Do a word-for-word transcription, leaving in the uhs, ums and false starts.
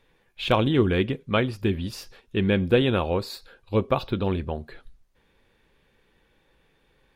Charlie Oleg, Miles Davis et même Diana Ross repartent dans les banques.